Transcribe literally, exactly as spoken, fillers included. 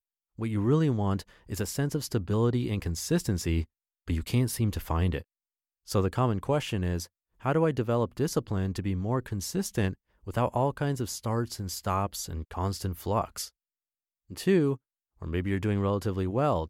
What you really want is a sense of stability and consistency, but you can't seem to find it. So the common question is, how do I develop discipline to be more consistent without all kinds of starts and stops and constant flux? And two, or maybe you're doing relatively well,